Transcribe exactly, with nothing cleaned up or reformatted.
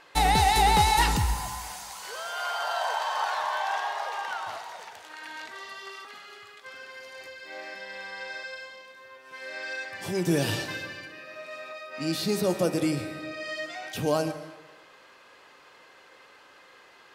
홍두야, 이 신사 오빠들이 좋아하는